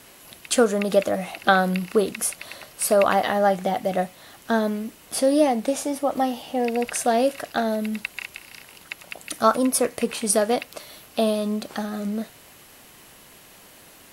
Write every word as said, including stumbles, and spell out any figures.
children to get their um, wigs. So I, I like that better. Um, so yeah, this is what my hair looks like. Um, I'll insert pictures of it. And um,